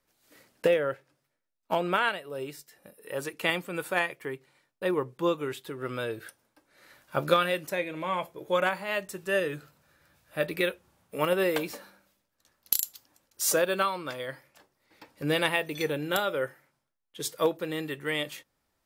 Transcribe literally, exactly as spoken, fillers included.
They're, on mine at least, as it came from the factory, they were boogers to remove. I've gone ahead and taken them off, but what I had to do, I had to get one of these, set it on there, and then I had to get another just open-ended wrench